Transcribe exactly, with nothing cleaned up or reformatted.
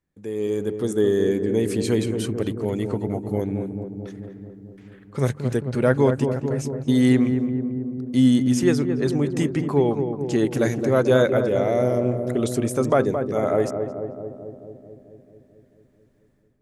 de, de, pues, de, de un edificio ahí su- súper icónico, como con, con arquitectura gótica, pues. Y, y, y sí, es, es muy típico que, que la gente vaya allá, que los turistas vayan a, a